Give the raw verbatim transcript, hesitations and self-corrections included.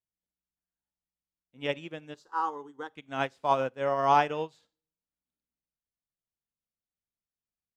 And yet even this hour we recognize, Father, that there are idols.